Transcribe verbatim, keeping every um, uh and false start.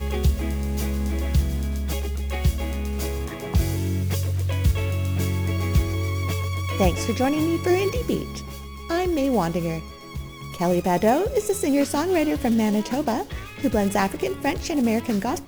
Thanks for joining me for Indie Beat. I'm May Wandinger. Kelly Badeau is a singer-songwriter from Manitoba who blends African, French, and American gospel